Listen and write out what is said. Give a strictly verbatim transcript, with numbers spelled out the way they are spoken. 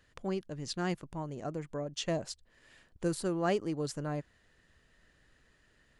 point of his knife upon the other's broad chest, though so lightly was the knife